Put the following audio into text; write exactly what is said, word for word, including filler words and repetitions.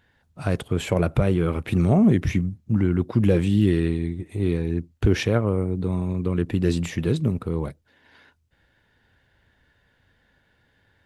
à être sur la paille euh, rapidement. Et puis, le, le coût de la vie est, est peu cher euh, dans, dans les pays d'Asie du Sud-Est. Donc, euh, ouais.